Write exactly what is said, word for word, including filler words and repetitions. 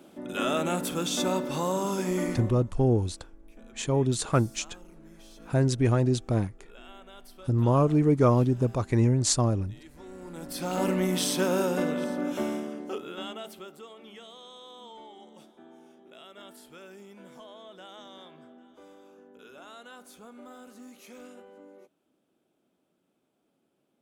Timblad paused, shoulders hunched, hands behind his back, and mildly regarded the buccaneer in silence.